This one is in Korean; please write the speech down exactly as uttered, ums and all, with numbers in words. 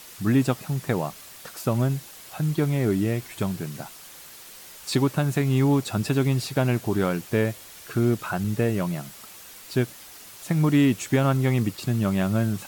물리적 형태와 특성은 환경에 의해 규정된다. 지구 탄생 이후 전체적인 시간을 고려할 때 그 반대 영향, 즉 생물이 주변 환경에 미치는 영향은